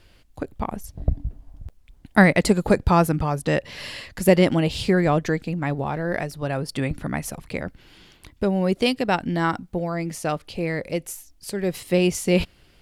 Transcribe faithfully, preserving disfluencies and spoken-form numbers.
Quick pause. All right, I took a quick pause and paused it because I didn't want to hear y'all drinking my water as what I was doing for my self-care. But when we think about not boring self-care, it's sort of facing